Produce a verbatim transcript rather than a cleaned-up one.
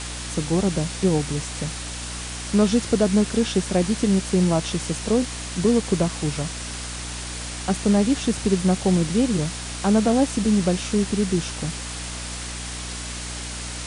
города и области. Но жить под одной крышей с родительницей и младшей сестрой было куда хуже. Остановившись перед знакомой дверью, она дала себе небольшую передышку.